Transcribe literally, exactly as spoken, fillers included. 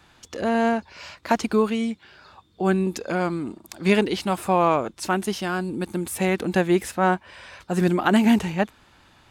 äh, Kategorie. Und ähm, während ich noch vor zwanzig Jahren mit einem Zelt unterwegs war, was ich mit einem Anhänger hinterher